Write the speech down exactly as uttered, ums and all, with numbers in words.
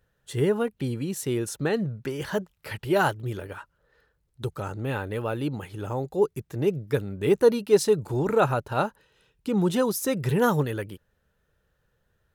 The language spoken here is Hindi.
मुझे वह टीवी सेल्समैन बेहद घटिया आदमी लगा। दुकान में आने वाली महिलाओं को इतने गंदे तरीके से घूर रहा था कि मुझे उससे घृणा होने लगी।